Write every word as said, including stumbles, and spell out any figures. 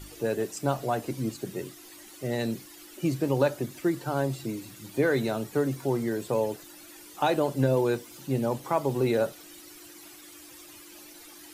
that it's not like it used to be. And he's been elected three times. He's very young, thirty-four years old. I don't know if, you know, probably a